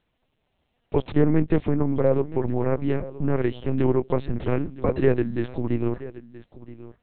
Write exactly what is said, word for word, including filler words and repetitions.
Posteriormente fue nombrado por Moravia, una región de Europa Central, patria del descubridor.